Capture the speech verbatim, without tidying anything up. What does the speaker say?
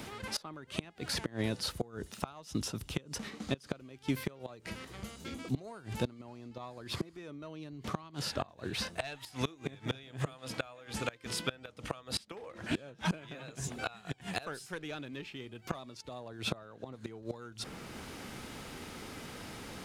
summer camp experience for thousands of kids. It's got to make you feel like more than a million dollars, maybe a million promised dollars. Absolutely, a million promised dollars that I could spend at the Promise store. Yes. yes. Uh, for, for the uninitiated, promised dollars are one of the awards